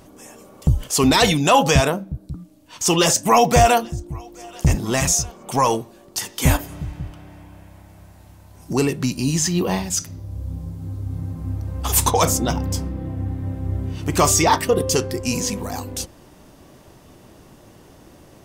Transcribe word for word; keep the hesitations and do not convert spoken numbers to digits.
So now you know better. So let's grow better and let's grow together. Will it be easy, you ask? Of course not. Because see, I could have took the easy route.